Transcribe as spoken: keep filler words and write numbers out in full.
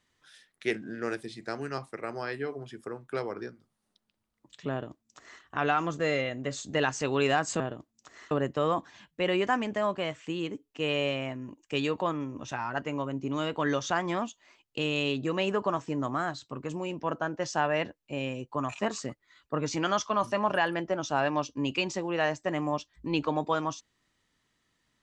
que lo necesitamos y nos aferramos a ello como si fuera un clavo ardiendo. Claro. Hablábamos de, de, de la seguridad, sobre, sobre todo, pero yo también tengo que decir que, que yo con, o sea, ahora tengo veintinueve, con los años eh, yo me he ido conociendo más, porque es muy importante saber eh, conocerse, porque si no nos conocemos realmente no sabemos ni qué inseguridades tenemos, ni cómo podemos